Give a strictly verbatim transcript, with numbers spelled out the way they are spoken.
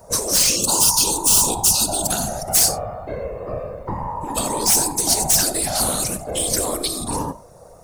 پوشیده جنس طبیعت، برازنده تن هر ایرانی.